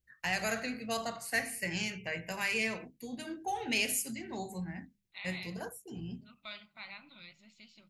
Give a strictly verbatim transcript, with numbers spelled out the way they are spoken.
Aí agora eu tenho que voltar para sessenta. Então aí é, tudo é um começo de novo, né? É É, tudo assim. não pode parar, não. Exercício